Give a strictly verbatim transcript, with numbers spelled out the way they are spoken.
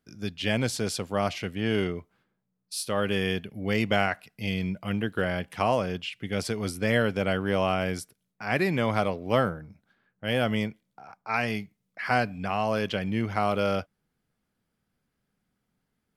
the genesis of Rosh Review started way back in undergrad college, because it was there that I realized I didn't know how to learn, right? I mean, I had knowledge. I knew how to